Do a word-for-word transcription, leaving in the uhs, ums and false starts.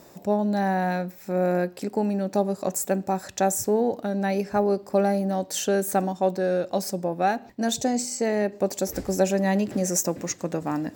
One w kilkuminutowych odstępach czasu najechały kolejno trzy samochody osobowe. Na szczęście podczas tego zdarzenia nikt nie został poszkodowany.